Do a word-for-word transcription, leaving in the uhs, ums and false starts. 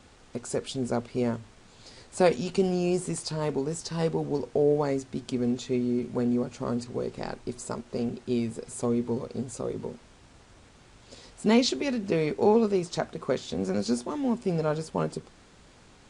exceptions up here. So you can use this table. This table will always be given to you when you are trying to work out if something is soluble or insoluble. So now you should be able to do all of these chapter questions, and there's just one more thing that I just wanted to